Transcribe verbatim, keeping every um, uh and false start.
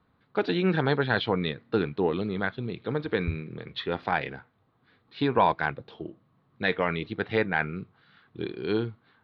ก็จะยิ่งทำให้ประชาชนเนี่ยตื่นตัวเรื่องนี้มากขึ้นอีกก็มันจะเป็นเหมือนเชื้อไฟนะที่รอการปะทุในกรณีที่ประเทศนั้นหรือ